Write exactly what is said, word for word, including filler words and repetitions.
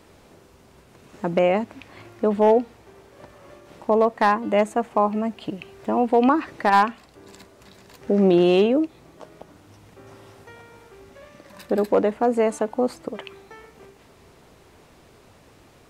aberta, eu vou colocar dessa forma aqui. Então, eu vou marcar o meio para eu poder fazer essa costura.